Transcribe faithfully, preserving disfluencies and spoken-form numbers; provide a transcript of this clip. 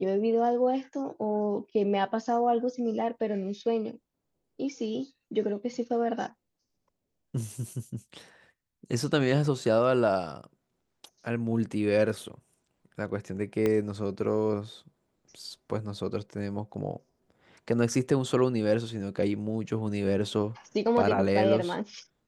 yo he vivido algo esto o que me ha pasado algo similar, pero en un sueño. Y sí, yo creo que sí fue verdad. Eso también es asociado a la, al multiverso. La cuestión de que nosotros, ps, pues nosotros tenemos como que no existe un solo universo, sino que hay muchos universos Así como tipo paralelos. Spider-Man.